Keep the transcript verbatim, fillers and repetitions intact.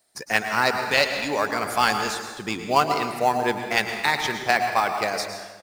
And I bet you are going to find this to be one informative and action-packed podcast